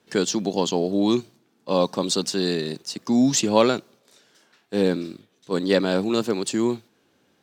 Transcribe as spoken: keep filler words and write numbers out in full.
kørt Supercross overhovedet, og kom så til, til Goose i Holland, øhm, på en Yamaha et hundrede femogtyve.